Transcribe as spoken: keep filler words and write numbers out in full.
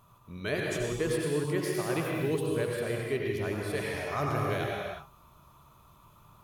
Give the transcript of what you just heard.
میں چھوٹے اسٹور کے صارف دوست ویب سائٹ کے ڈیزائن سے حیران رہ گیا۔